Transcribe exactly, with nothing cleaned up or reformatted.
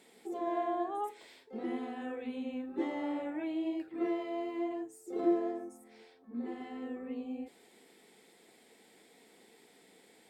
Merry, Merry Christmas, Merry